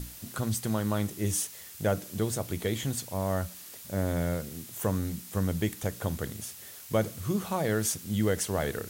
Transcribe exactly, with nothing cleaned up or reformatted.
comes to my mind is that those applications are uh, from from a big tech companies. But who hires U X writers?